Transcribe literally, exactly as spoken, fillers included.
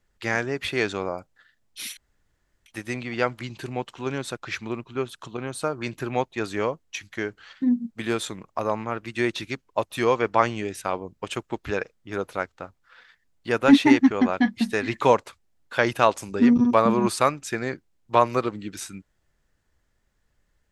Genelde hep şey yazıyorlar. Dediğim gibi, yan winter mod kullanıyorsa, kış modunu kullanıyorsa, kullanıyorsa winter mod yazıyor. Çünkü Hı. biliyorsun adamlar videoya çekip atıyor ve banyo hesabın. O çok popüler Euro Truck'ta. Ya da şey yapıyorlar işte, record, kayıt altındayım. Bana Hmm. vurursan seni banlarım gibisin.